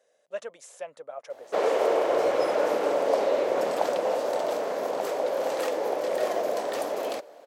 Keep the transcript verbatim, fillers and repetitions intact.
Let her be sent about her business.